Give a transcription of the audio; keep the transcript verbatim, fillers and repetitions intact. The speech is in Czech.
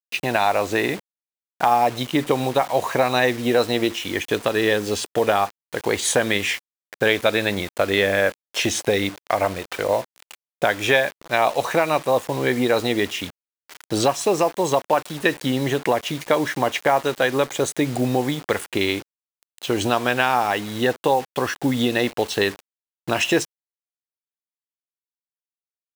nárazy a díky tomu ta ochrana je výrazně větší. Ještě tady je ze spoda takový semiš, který tady není. Tady je čistý aramid. Jo? Takže ochrana telefonu je výrazně větší. Zase za to zaplatíte tím, že tlačítka už mačkáte tadyhle přes ty gumové prvky, což znamená, je to trošku jiný pocit. Naštěstí